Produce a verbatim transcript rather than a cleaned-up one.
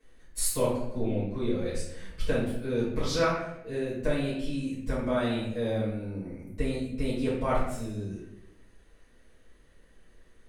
stock com, com o iOS. Portanto, uh, para já uh, tem aqui também um, tem, tem aqui a parte